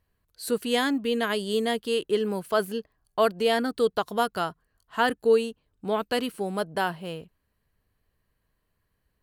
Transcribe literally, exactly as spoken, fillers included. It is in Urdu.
سفیان بن عیینہ کے علم وفضل اور دیانت وتقویٰ کا ہر کوئی معترف ومداح ہے۔